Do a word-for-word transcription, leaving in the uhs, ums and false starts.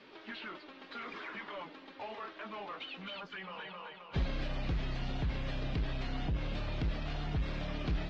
You shoot, two, you go, over and over, never say no.